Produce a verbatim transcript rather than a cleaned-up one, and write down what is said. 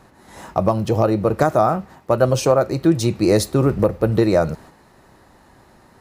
Abang Johari berkata, pada mesyuarat itu G P S turut berpendirian.